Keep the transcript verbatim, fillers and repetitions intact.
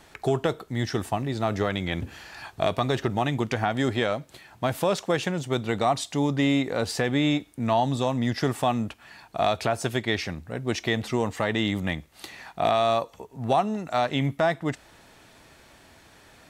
Kotak Mutual Fund. He's now joining in. Uh, Pankaj, good morning. Good to have you here. My first question is with regards to the uh, SEBI norms on mutual fund uh, classification, right, which came through on Friday evening. Uh, one uh, impact which